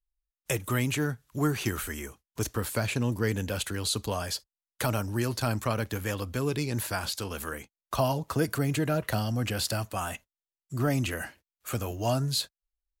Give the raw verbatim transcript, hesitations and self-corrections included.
At Grainger, we're here for you with professional-grade industrial supplies. Count on real-time product availability and fast delivery. Call, click Grainger dot com, or just stop by. Grainger, for the ones